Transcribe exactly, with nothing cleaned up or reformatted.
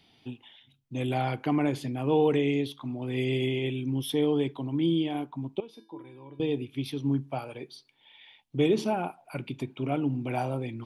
de la Cámara de Senadores, como del Museo de Economía, como todo ese corredor de edificios muy padres, ver esa arquitectura alumbrada de